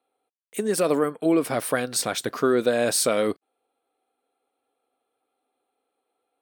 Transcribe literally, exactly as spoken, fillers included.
In this other room, all of her friends slash the crew are there, so